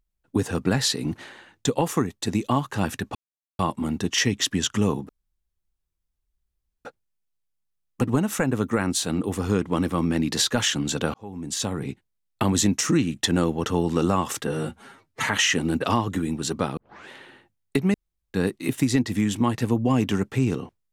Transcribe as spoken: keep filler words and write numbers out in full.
with her blessing, to offer it to the archive department at Shakespeare's Globe. But when a friend of her grandson overheard one of our many discussions at her home in Surrey, and was intrigued to know what all the laughter, passion and arguing was about, it made me wonder if these interviews might have a wider appeal.